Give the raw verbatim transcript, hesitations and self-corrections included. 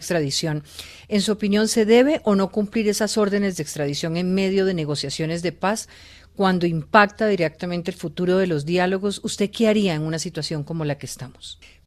extradición. En su opinión, ¿se debe o no cumplir esas órdenes de extradición en medio de negociaciones de paz cuando impacta directamente el futuro de los diálogos? ¿Usted qué haría en una situación como la que estamos?